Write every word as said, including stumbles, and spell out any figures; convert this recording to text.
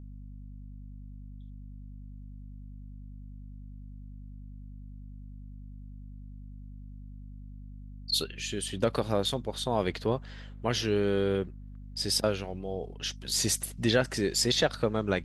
Ça, Je suis d'accord à cent pour cent avec toi. Moi, je, c'est ça, genre, mon, je- c'est déjà que c'est c'est cher quand même la